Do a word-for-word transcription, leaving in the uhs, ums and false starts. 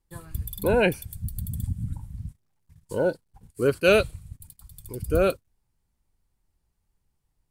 Nice. All right. Lift up. Lift up.